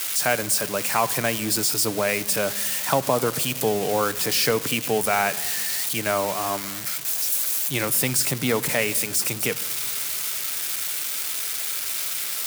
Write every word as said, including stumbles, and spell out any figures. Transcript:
head and said, like, how can I use this as a way to help other people or to show people that, you know, um, you know, things can be okay, things can get